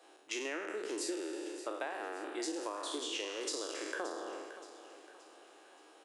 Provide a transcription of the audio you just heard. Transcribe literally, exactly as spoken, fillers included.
Generically considered, a battery is a device which generates electric current.